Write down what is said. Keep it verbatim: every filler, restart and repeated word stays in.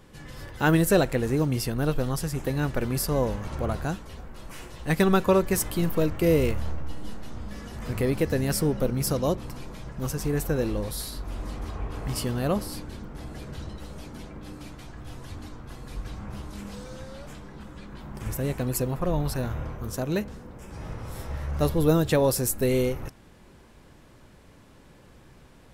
Ah, miren, esta es la que les digo, misioneros, pero no sé si tengan permiso por acá. Es que no me acuerdo que es quién fue el que El que vi que tenía su permiso D O T. No sé si era este de los misioneros. Está ya cambió el semáforo, vamos a avanzarle. Entonces pues bueno, chavos, este